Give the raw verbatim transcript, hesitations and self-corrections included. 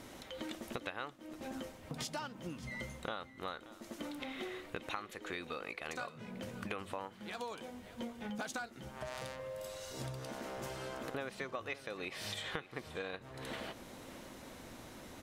What the hell? Standen! Oh, right. The Panther crew, but it kind of got done for. Jawohl! Verstanden! And then we've still got this at least. With the